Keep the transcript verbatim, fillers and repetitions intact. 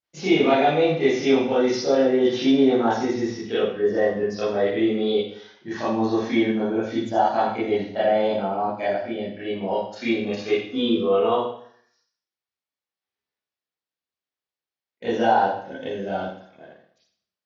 Sì, vagamente sì, un po' di storia del cinema, sì, sì, sì, ce l'ho presente, insomma, i primi, il famoso film grafizzato anche del treno, no? Che alla fine è il primo film effettivo, no? Esatto, esatto. eh.